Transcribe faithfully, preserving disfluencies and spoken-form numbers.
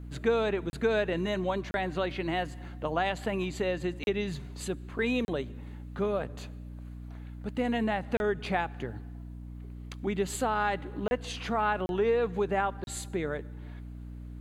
was good, it was good. And then one translation has the last thing he says is, it is supremely good. But then in that third chapter, we decide, let's try to live without the Spirit